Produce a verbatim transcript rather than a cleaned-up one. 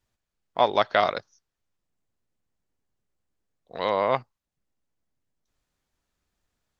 Allah kahretsin. Oh.